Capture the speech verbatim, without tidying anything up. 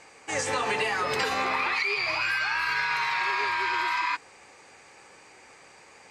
Slow me down.